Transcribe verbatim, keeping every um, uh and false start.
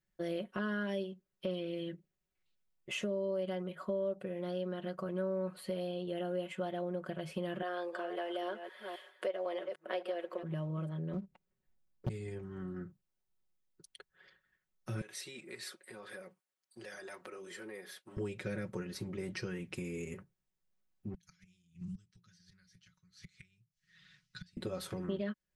de, ay, eh, yo era el mejor, pero nadie me reconoce y ahora voy a ayudar a uno que recién arranca, bla, bla. Pero bueno, hay que ver cómo lo abordan, ¿no? Em, a ver, sí, es, eh, o sea, la, la producción es muy cara por el simple hecho de que hay muy pocas escenas hechas con C G I, casi todas son Mira.